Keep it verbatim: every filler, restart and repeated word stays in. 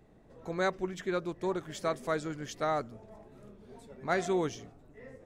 como é a política da doutora que o Estado faz hoje no Estado. Mas hoje,